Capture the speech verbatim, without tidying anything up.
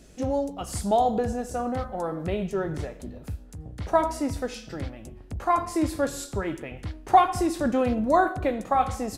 a small business owner, or a major executive. Proxies for streaming, proxies for scraping, proxies for doing work, and proxies